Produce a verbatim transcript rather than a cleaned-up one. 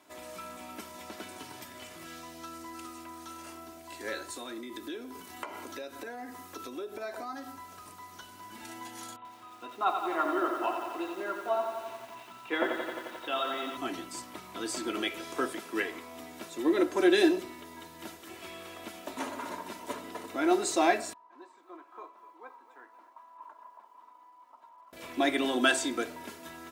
Okay, that's all you need to do. Put that there, put the lid back on it. Let's not forget our mirepoix. What is mirepoix? Carrots, celery, and onions. Now this is going to make the perfect gravy. So we're going to put it in right on the sides. And this is going to cook with the turkey. Might get a little messy, but